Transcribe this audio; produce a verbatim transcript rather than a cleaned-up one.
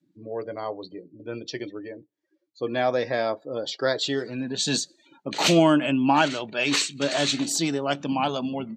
more than I was getting, than the chickens were getting. So now they have a scratch here, and this is a corn and Milo base. But as you can see, they like the Milo more